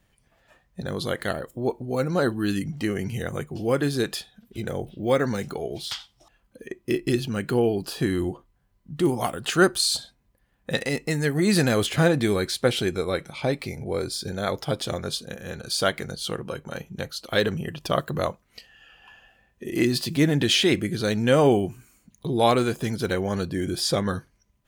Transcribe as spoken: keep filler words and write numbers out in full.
And I was like, all right, what, what am I really doing here? Like, what is it, you know, what are my goals? Is my goal to do a lot of trips? And, and the reason I was trying to do, like, especially the, like, the hiking was, and I'll touch on this in a second, that's sort of like my next item here to talk about, is to get into shape, because I know a lot of the things that I want to do this summer